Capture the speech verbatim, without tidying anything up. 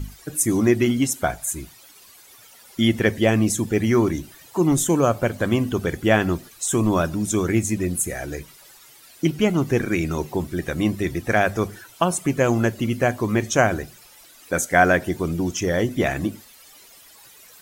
Azione degli spazi. I tre piani superiori, con un solo appartamento per piano, sono ad uso residenziale. Il piano terreno, completamente vetrato, ospita un'attività commerciale. La scala che conduce ai piani